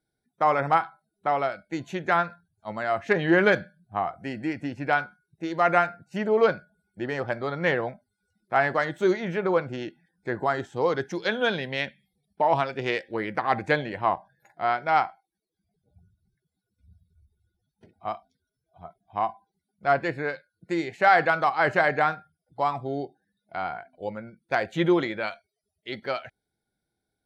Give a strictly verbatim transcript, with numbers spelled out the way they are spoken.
到了什么？到了第七章，我们要圣约论啊，第第第七章、第八章基督论里面有很多的内容。当然，关于自由意志的问题，这关于所有的救恩论里面包含了这些伟大的真理哈啊、呃，那啊好好，那这是第十二章到二十二章，关乎呃我们在基督里的一个